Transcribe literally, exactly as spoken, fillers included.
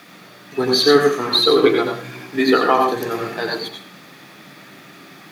When served from a soda gun, these are often known as